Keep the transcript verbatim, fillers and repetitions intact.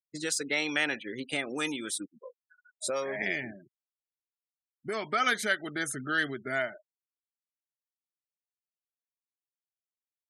He's just a game manager. He can't win you a Super Bowl. So, man. Bill Belichick would disagree with that.